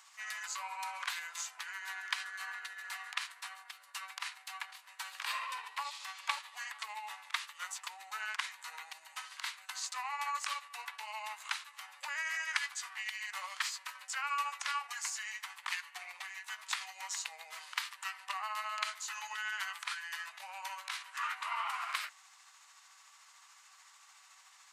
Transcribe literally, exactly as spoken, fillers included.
is on its way. Up, up we go, let's go, ready, go. Stars up above, waiting to meet us. Down, down we see people waving to us all. Goodbye to everyone. Goodbye.